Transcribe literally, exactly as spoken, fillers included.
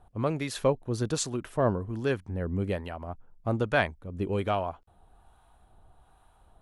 Among these folk was a dissolute farmer who lived near Mugenyama, on the bank of the Oigawa.